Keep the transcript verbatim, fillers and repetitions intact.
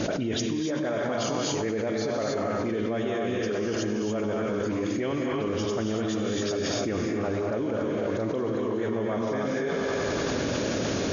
y estudia cada paso que debe darse para convertir el Valle de los Caídos en un lugar de reconciliación con los españoles y de exaltación, la dictadura. Por tanto, lo que el gobierno va a hacer